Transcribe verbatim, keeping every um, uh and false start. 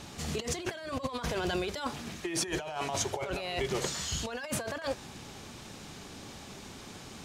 ¿Y los choris tardan un poco más que el matambito? Sí, sí, tardan más, cuarenta Porque, minutitos. Bueno, eso, tardan...